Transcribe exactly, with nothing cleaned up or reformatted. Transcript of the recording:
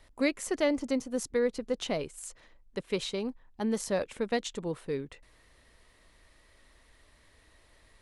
Griggs had entered into the spirit of the chase, the fishing and the search for vegetable food.